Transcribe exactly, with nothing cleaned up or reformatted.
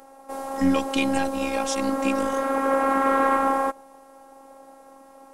Lo que nadie ha sentido.